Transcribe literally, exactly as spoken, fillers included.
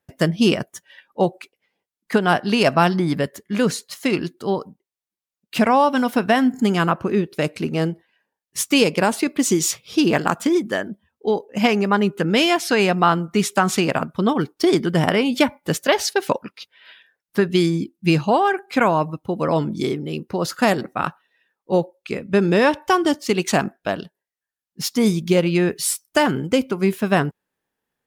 och kunna leva livet lustfyllt. Och kraven och förväntningarna på utvecklingen stegras ju precis hela tiden. Och hänger man inte med så är man distanserad på nolltid. Och det här är en jättestress för folk. För vi, vi har krav på vår omgivning, på oss själva. Och bemötandet till exempel stiger ju ständigt och vi förväntar